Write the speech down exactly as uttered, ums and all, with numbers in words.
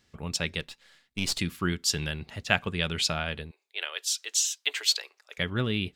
But once I get these two fruits and then tackle the other side, and, you know, it's it's interesting. Like I really,